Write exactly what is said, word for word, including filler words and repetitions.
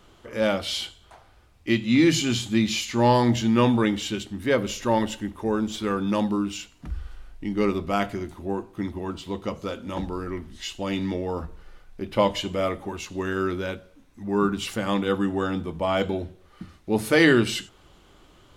S, it uses the Strong's numbering system. If you have a Strong's Concordance, there are numbers. You can go to the back of the concordance, look up that number. It'll explain more. It talks about, of course, where that word is found everywhere in the Bible. Well, Thayer's